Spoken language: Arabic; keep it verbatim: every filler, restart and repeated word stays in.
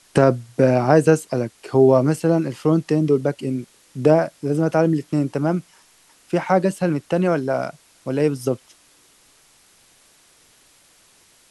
طب آه، عايز اسالك، هو مثلا الفرونت اند والباك اند ده لازم اتعلم الاثنين تمام؟ في حاجه اسهل من التانية ولا ولا ايه بالظبط؟